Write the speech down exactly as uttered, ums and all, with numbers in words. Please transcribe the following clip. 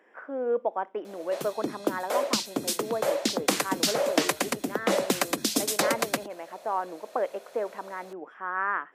คือปกติหนูเป็นคนทำงานแล้วก็ฟังเพลงไปด้วยเฉยๆค่ะหนูก็เลยเปิดอีกหน้านึงแล้วอีกหน้านึงเนี่ยเห็นไหมคะจอหนูก็เปิด Excel ทำงานอยู่ค่ะ